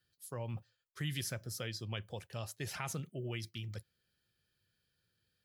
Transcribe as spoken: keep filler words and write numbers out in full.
from previous episodes of my podcast, this hasn't always been the